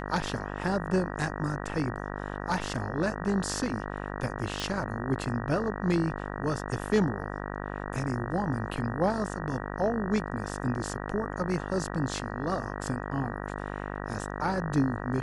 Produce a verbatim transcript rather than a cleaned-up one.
I shall have them at my table. I shall let them see that the shadow which enveloped me was ephemeral, that a woman can rise above all weakness in the support of a husband she loves and honors, as I do, Mister